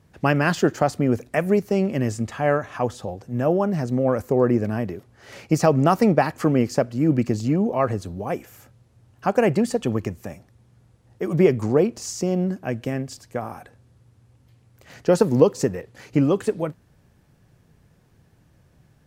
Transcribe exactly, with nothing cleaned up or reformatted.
My master trusts me with everything in his entire household. No one has more authority than I do. He's held nothing back from me except you because you are his wife. How could I do such a wicked thing? It would be a great sin against God." Joseph looks at it. He looks at what